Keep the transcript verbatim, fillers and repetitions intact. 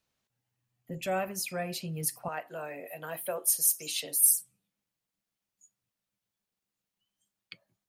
The driver's rating is quite low and I felt suspicious.